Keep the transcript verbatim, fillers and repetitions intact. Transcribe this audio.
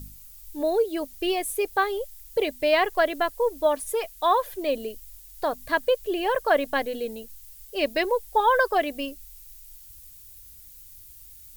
ମୁଁ U P S C ପାଇଁ prepare କରିବାକୁ ବର୍ଷେ ଅଫ୍ ନେଲି, ତଥାପି କ୍ଲିୟର୍ କରିପାରିଲିନି । ଏବେ ମୁଁ କ'ଣ କରିବି?